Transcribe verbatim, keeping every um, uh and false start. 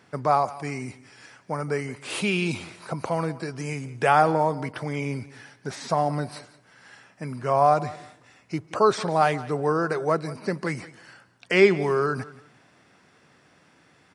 about the one of the key components of the dialogue between the psalmist and God. He personalized the word. It wasn't simply a word.